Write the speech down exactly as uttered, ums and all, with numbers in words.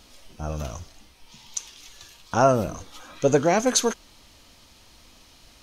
I don't know. I don't know. But the graphics were